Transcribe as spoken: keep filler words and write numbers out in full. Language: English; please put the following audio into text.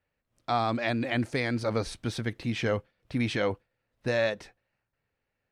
um, and and fans of a specific T show, T V show, that